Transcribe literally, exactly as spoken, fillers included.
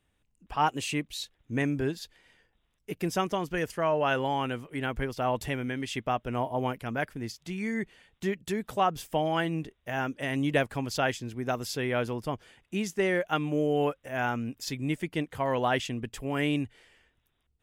partnerships, members, it can sometimes be a throwaway line of, you know, people say, I'll tear my membership up and I'll, I won't come back from this. Do you do do clubs find, um, and you'd have conversations with other C E Os all the time, is there a more um, significant correlation between